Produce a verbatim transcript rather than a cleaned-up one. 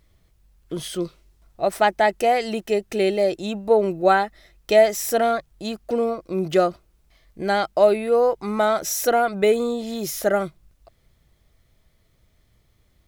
Nsu ofatake like klele ibongwa ke sran ikun njo na oyo ma sran beyi sran.